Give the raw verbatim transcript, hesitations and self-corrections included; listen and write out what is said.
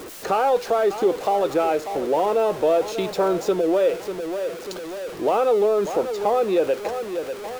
Kyle tries to apologize to Lana, but she turns him away. Lana learns from Tanya that